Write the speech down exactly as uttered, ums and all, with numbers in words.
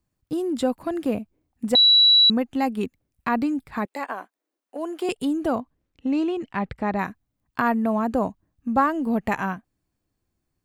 ᱤᱧ ᱡᱚᱠᱷᱚᱱ ᱜᱮ ᱡᱟᱦᱟᱱ ᱦᱟᱢᱮᱴ ᱞᱟᱹᱜᱤᱫ ᱟᱹᱰᱤᱧ ᱠᱷᱟᱴᱟᱜᱼᱟ ᱩᱱᱜᱮ ᱤᱧ ᱫᱚ ᱞᱤᱞᱤᱧ ᱟᱴᱠᱟᱨᱟ ᱟᱨ ᱱᱚᱶᱟ ᱫᱚ ᱵᱟᱝ ᱜᱷᱚᱴᱟᱜᱼᱟ ᱾